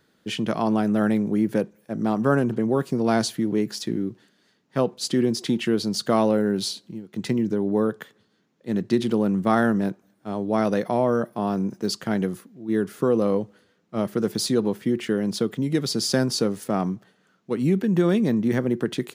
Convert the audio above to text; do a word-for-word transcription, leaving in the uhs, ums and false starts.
In addition to online learning, we've at, at Mount Vernon have been working the last few weeks to help students, teachers, and scholars you know, continue their work in a digital environment uh, while they are on this kind of weird furlough uh, for the foreseeable future. And so can you give us a sense of um, what you've been doing, and do you have any particular